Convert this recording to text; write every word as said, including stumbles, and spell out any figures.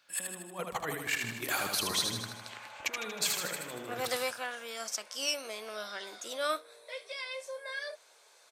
And what part you should be outsourcing. Joining us for analytics. Porque te voy a dejar el video hasta aquí. Mi nombre es Valentino.